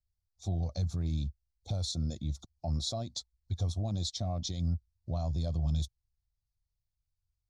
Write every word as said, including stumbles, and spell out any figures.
for every person that you've got on site, because one is charging while the other one is